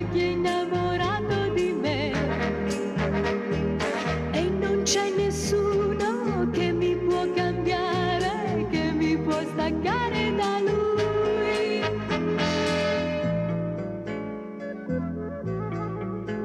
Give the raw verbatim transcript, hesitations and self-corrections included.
Ti innamorato di me e non c'è nessuno che mi può cambiare, che mi può staccare da lui.